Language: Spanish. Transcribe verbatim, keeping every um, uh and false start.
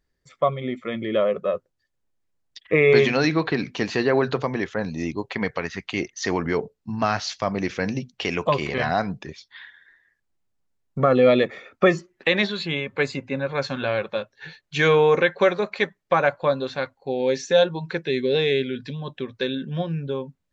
es family friendly, la verdad. Pues yo no Eh, digo que, él- que él se haya vuelto family friendly, digo que me parece que se volvió más family friendly que lo que ok, era antes. vale, vale. Pues en eso sí, pues sí tienes razón, la verdad. Yo recuerdo que para cuando sacó este álbum que te digo del último tour del mundo,